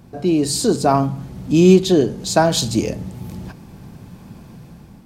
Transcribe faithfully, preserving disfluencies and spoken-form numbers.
第四章一至三十节。